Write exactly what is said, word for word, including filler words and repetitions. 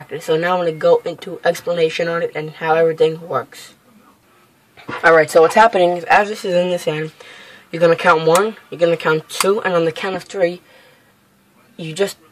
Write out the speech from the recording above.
So now I'm going to go into explanation on it and how everything works. Alright, so what's happening is as this is in this hand, you're going to count one, you're going to count two, and on the count of three, you just